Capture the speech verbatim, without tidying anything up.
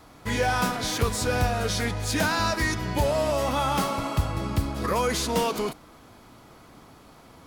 Що це життя від Бога пройшло тут.